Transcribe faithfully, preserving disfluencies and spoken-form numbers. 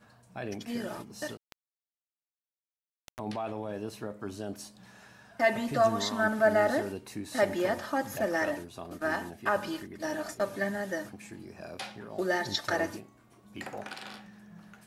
I didn't care for the system. Oh, by the way, this represents tabiiy tog'ish manbalari tabiat hodisalari va obyektlari hisoblanadi. Ular chiqaradi.